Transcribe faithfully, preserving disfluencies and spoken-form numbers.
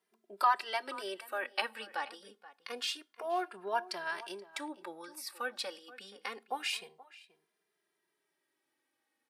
got lemonade for everybody, and she poured water in two bowls for Jalebi and Ocean.